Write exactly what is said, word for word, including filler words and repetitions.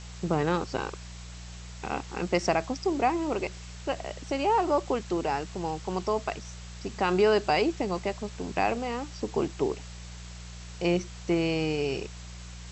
Bueno, o sea, a, a empezar a acostumbrarme porque eh, sería algo cultural, como, como todo país. Si cambio de país, tengo que acostumbrarme a su cultura. Este,